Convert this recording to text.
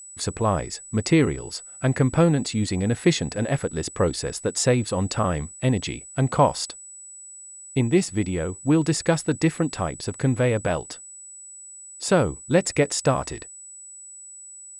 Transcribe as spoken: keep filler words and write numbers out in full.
supplies, materials, and components using an efficient and effortless process that saves on time, energy, and cost. In this video, we'll discuss the different types of conveyor belt. So, let's get started.